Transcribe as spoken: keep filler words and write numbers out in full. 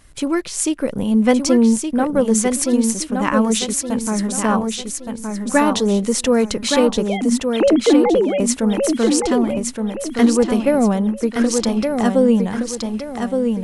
She worked secretly, inventing secretly, numberless inventing excuses for the hours she spent by herself. Gradually, the story took shape. The story took shape is from its first telling, and with the heroine, Kristen Evelina. Evelina.